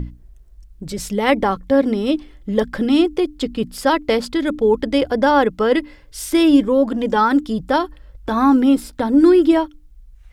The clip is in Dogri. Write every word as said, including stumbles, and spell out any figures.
जिसलै डाक्टर ने लक्खनें ते चकित्सा टैस्ट रपोर्ट दे अधार पर स्हेई रोग निदान कीता तां में सटन्न होई गेआ।